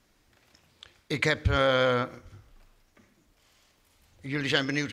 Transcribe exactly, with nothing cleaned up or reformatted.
Ik heb... Uh, jullie zijn benieuwd